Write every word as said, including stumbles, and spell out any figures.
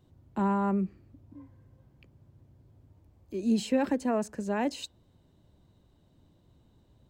А, еще я хотела сказать, что